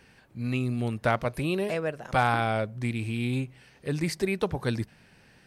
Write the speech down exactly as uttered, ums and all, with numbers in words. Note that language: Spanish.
ni montar patines para dirigir el distrito, porque el distrito